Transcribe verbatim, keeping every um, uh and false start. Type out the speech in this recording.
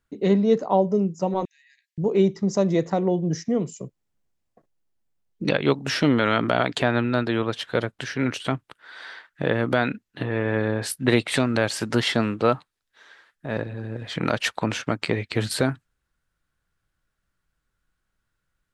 Ehliyet aldığın zaman bu eğitimin sence yeterli olduğunu düşünüyor musun? Ya yok, düşünmüyorum. Yani ben kendimden de yola çıkarak düşünürsem e, ben e, direksiyon dersi dışında, e, şimdi açık konuşmak gerekirse,